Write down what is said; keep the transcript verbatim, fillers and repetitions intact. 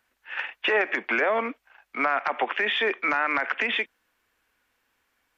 και επιπλέον να αποκτήσει, να ανακτήσει